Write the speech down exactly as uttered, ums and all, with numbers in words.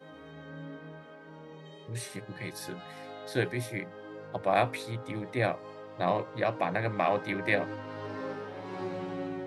不行，不可以吃，所以必须我把它皮丢掉，然后也要把那个毛丢掉。